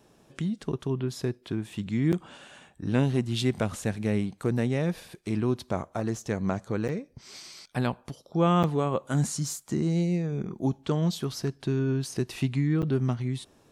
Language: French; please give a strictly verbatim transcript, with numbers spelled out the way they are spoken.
Autour de cette figure, l'un rédigé par Sergueï Konaïev et l'autre par Alistair Macaulay. Alors pourquoi avoir insisté autant sur cette, cette figure de Marius ?